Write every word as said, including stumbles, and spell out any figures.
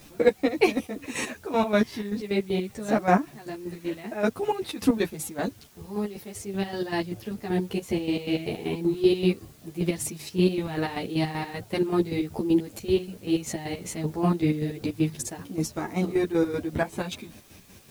Comment vas-tu? Je vais bien et toi? Ça va? Alhamdoulilah. Euh, comment tu trouves le festival? Oh, le festival, là, je trouve quand même que c'est un lieu diversifié. Voilà. Il y a tellement de communautés et ça, c'est bon de, de vivre ça. N'est-ce pas? Un lieu de, de brassage culturel.